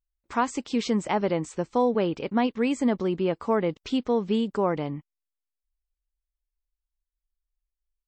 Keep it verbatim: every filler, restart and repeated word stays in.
prosecution's evidence the full weight it might reasonably be accorded. People v. Gordon.